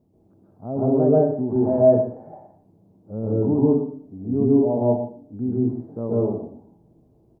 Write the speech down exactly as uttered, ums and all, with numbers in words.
I would like to have a good view of this soul.